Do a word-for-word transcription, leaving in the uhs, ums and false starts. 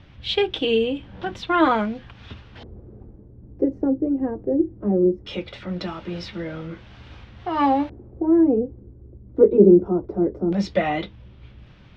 Shiki, what's wrong? Did something happen? I was kicked from Dobby's room. Oh, why? For eating Pop-Tarts on his bed.